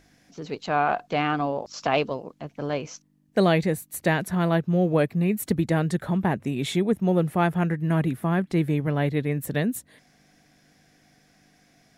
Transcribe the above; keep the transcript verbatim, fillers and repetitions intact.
which are down or stable at the least. The latest stats highlight more work needs to be done to combat the issue, with more than five hundred ninety-five D V-related incidents.